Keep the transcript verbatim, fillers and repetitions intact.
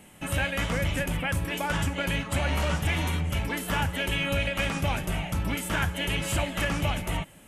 Celebrating festival, jubilee, joyful thing. We started the raving gun. We started the shouting gun.